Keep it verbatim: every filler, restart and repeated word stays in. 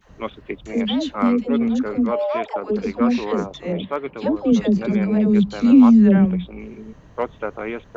nosacīts miers. Protams, ka gadu iestādes arī gatavojās un ir sagatavotas nevienīgi iespējamiem atpakaļ, teiksim, protestētāju iespēju.